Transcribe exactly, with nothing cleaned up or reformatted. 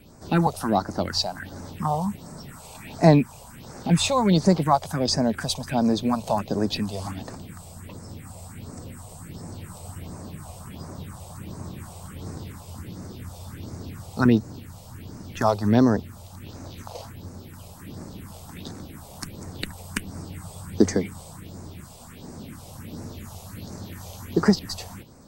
I work for Rockefeller Center. Oh? And I'm sure when you think of Rockefeller Center at Christmas time, there's one thought that leaps into your mind. Let me jog your memory. The tree. The Christmas tree.